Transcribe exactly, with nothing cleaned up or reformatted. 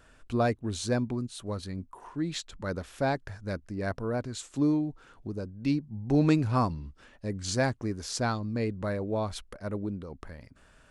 Like resemblance was increased by the fact that the apparatus flew with a deep booming hum, exactly the sound made by a wasp at a window pane.